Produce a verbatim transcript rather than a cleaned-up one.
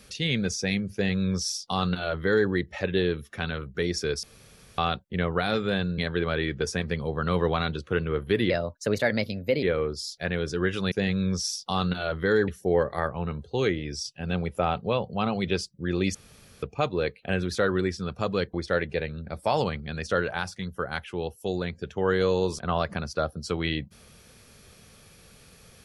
the same things on a very repetitive kind of basis. Uh, you know, rather than everybody the same thing over and over, why not just put it into a video? So we started making videos, and it was originally things on a very for our own employees. And then we thought, well, why don't we just release the public? And as we started releasing the public, we started getting a following, and they started asking for actual full length tutorials and all that kind of stuff. And so we